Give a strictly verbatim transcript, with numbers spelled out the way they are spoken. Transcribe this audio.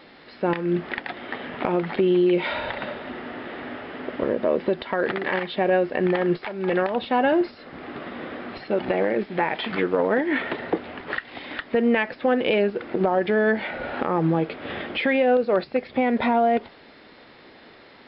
some of the, what are those, the tartan eyeshadows, and then some mineral shadows. So there is that drawer. The next one is larger, um, like trios or six pan palettes.